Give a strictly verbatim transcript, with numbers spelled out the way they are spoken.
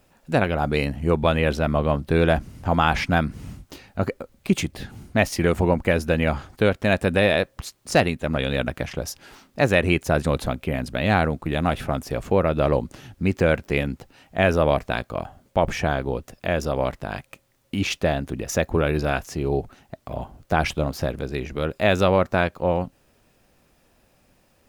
de legalább én jobban érzem magam tőle, ha más nem. Kicsit messziről fogom kezdeni a történetet, de szerintem nagyon érdekes lesz. ezerhétszáznyolcvankilencben járunk, ugye a nagy francia forradalom, mi történt? Elzavarták a papságot, elzavarták Istent, ugye szekularizáció a társadalomszervezésből, elzavarták a